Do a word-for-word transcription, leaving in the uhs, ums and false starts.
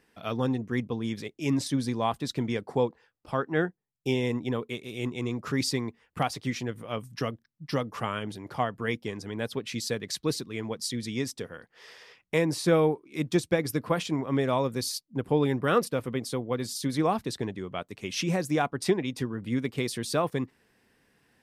Uh, London Breed believes in Susie Loftus can be a, quote, partner in, you know, in, in increasing prosecution of, of drug drug crimes and car break-ins. I mean, that's what she said explicitly and what Susie is to her. And so it just begs the question amid all of this Napoleon Brown stuff. I mean, so what is Susie Loftus going to do about the case? She has the opportunity to review the case herself. And